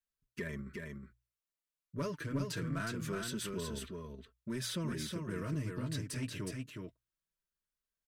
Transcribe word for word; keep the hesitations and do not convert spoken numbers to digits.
Game. Game. Welcome, Welcome to Man, to man versus. World. World. We're sorry, we're sorry that we're unable we're to take, to your, take your